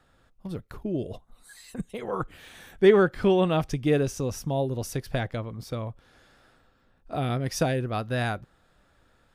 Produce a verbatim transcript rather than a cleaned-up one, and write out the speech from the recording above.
those are cool. they were, they were cool enough to get us a small little six pack of them. So uh, I'm excited about that.